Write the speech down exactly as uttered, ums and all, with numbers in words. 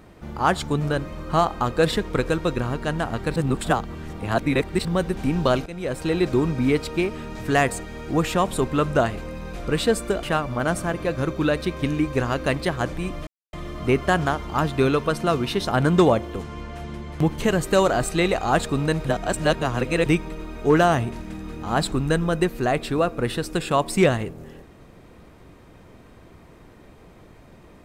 Arch Kundan हा आकर्षक प्रकल्प ग्राहकांना आकर्षक नुकसा ह्या डिरेक्टेशनमध्ये तीन बाल्कनी असलेले दोन बी एच के फ्लॅट्स व शॉप्स उपलब्ध आहेत। प्रशस्त अशा मनासारख्या घरकुलाची किल्ली ग्राहकांच्या हाती देताना आर्च डेव्हलपर्सला विशेष आनंद वाटतो। मुख्य रस्त्यावर असलेले आर्च कुंदनला असला का हरकेर अधिक ओढा आहे। आर्च कुंदनमध्ये फ्लॅट शिवाय प्रशस्त शॉप्सही आहेत।